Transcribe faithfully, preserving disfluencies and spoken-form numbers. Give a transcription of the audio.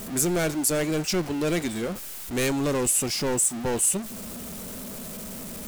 Bizim verdiğimiz vergilerin çoğu bunlara gidiyor. Memurlar olsun, şu olsun, bu olsun.